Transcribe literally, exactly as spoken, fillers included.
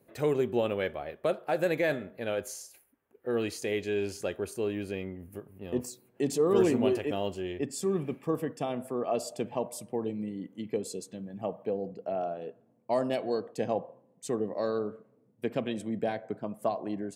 totally blown away by it. But I, then again, you know, it's early stages. Like we're still using, you know, it's it's early version one technology. It, it's sort of the perfect time for us to help supporting the ecosystem and help build uh, our network to help sort of our the companies we back become thought leaders